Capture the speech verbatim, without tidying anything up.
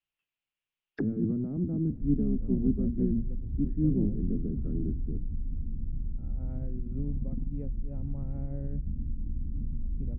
Er übernahm damit wieder vorübergehend die Führung in der Weltrangliste.